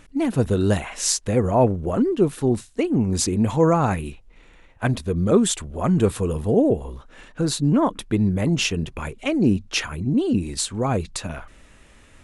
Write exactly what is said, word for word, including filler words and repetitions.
Nevertheless, there are wonderful things in Horai, and the most wonderful of all has not been mentioned by any Chinese writer.